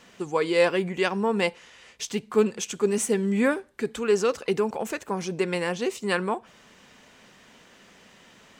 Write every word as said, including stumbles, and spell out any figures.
Je te voyais régulièrement, mais je, t'ai con- je te connaissais mieux que tous les autres. Et donc, en fait, quand je déménageais, finalement,